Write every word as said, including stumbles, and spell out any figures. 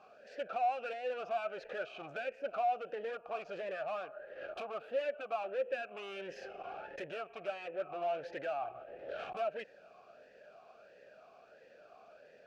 That's the call that all of us have as Christians. That's the call that the Lord places on our heart, to reflect about what that means to give to God what belongs to God. Now, if we